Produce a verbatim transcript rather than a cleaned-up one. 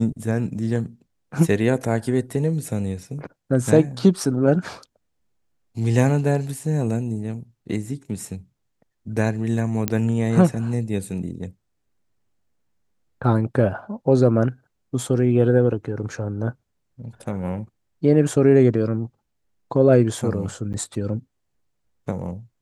Sen diyeceğim Serie A takip ettiğini mi sanıyorsun? Ya sen He? kimsin lan? Milano derbisi ne lan diyeceğim. Ezik misin? Derbiyle Modernia'ya sen ne diyorsun diyeceğim. Kanka, o zaman bu soruyu geride bırakıyorum şu anda. Tamam. Yeni bir soruyla geliyorum. Kolay bir soru Tamam. olsun istiyorum. Tamam.